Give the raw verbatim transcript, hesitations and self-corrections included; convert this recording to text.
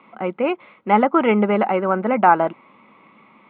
అయితే నెలకు రెండు వేల ఐదు వందల డాలర్లు.